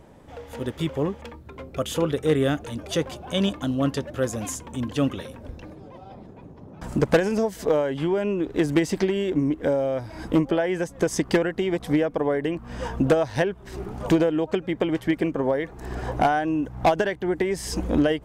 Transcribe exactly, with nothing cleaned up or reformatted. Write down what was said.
For the people, patrol the area and check any unwanted presence in Jonglei. The presence of uh, U N is basically uh, implies the security which we are providing, the help to the local people which we can provide, and other activities like